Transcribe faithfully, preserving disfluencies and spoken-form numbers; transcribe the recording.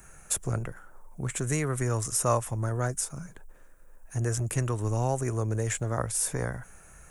splendor, which to thee reveals itself on my right side, and is enkindled with all the illumination of our sphere,